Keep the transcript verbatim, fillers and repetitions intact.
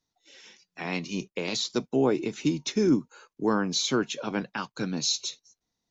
And he asked the boy if he too were in search of an alchemist.